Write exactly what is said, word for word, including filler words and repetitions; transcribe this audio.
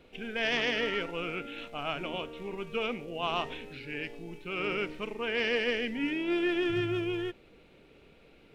Claire, alentour de moi, j'écoute frémir.